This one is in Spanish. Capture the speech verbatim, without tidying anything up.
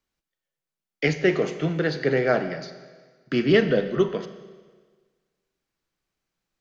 Es de costumbres gregarias, viviendo en grupos.